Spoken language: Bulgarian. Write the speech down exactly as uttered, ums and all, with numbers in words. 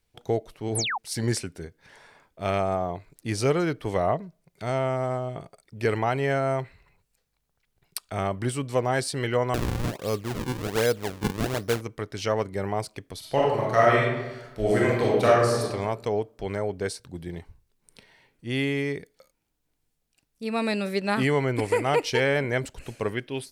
отколкото си мислите. А, и заради това а, Германия а, близо дванайсет милиона души живеят в Германия без да притежават германски паспорт, макар и половината от тях са страната от поне от десет години. И Имаме новина. Имаме новина, че немското правителство